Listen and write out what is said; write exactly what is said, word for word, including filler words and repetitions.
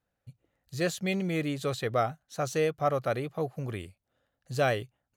jasmine मेरि जसेफआ सासे भारतारि फावखुंग्रि जाय